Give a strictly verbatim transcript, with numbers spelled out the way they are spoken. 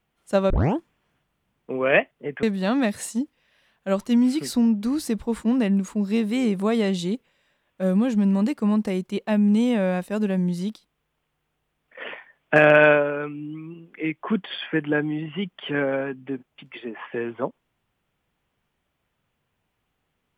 Ça va bien? Ouais, et toi? Très bien, merci. Alors, tes musiques sont douces et profondes, elles nous font rêver et voyager. Euh, moi, je me demandais comment tu as été amené euh, à faire de la musique. Euh, écoute, je fais de la musique euh, depuis que j'ai seize ans.